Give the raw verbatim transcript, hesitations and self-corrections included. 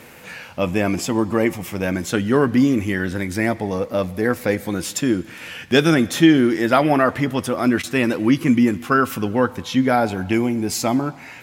of them. And so we're grateful for them. And so your being here is an example of, of their faithfulness too. The other thing too is I want our people to understand that we can be in prayer for the work that you guys are doing this summer.